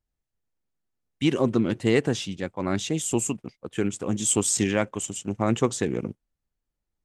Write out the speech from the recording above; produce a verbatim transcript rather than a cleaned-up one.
Bir adım öteye taşıyacak olan şey sosudur. Atıyorum işte acı sos, Sriracha sosunu falan çok seviyorum.